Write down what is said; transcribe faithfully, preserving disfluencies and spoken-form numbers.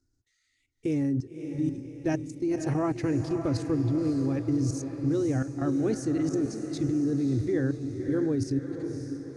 And the, that's the Yetzer Hara trying to keep us from doing what is really our, our moisid isn't to be living in fear. Your moisid